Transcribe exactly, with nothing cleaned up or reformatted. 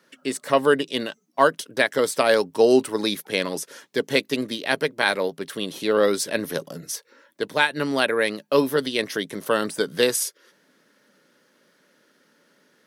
is covered in Art Deco-style gold relief panels depicting the epic battle between heroes and villains. The platinum lettering over the entry confirms that this